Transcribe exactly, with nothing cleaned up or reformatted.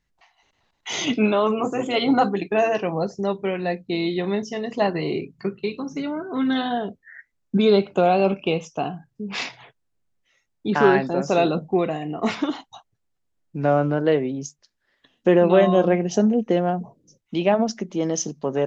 No, no sé si hay una película de robots, no, pero la que yo menciono es la de, creo que, ¿cómo se llama? Una directora de orquesta y su Ah, descenso a la entonces, locura, ¿no? no, no la he visto. Pero bueno, No, regresando al tema, digamos que tienes el poder